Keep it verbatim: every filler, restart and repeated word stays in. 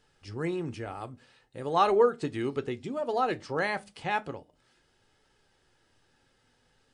dream job. They have a lot of work to do, but they do have a lot of draft capital.